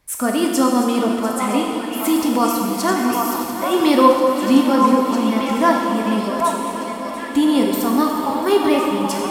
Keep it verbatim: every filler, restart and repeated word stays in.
यसरी जब मेरो पछाडि सिटी बस हुन्छ म सधैँ मेरो रिभर भ्यू ऐनातिर हेर्ने गर्छु। तिनीहरूसँग कमै ब्रेक हुन्छ।